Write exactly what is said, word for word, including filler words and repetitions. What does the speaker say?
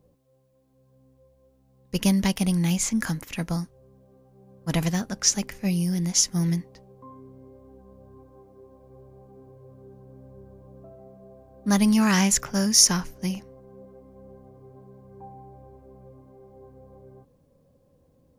Begin by getting nice and comfortable, whatever that looks like for you in this moment. Letting your eyes close softly.